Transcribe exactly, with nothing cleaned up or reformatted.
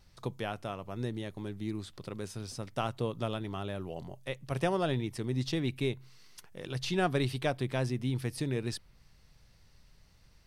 scoppiata la pandemia, come il virus potrebbe essere saltato dall'animale all'uomo. E partiamo dall'inizio. Mi dicevi che eh, la Cina ha verificato i casi di infezioni respiratori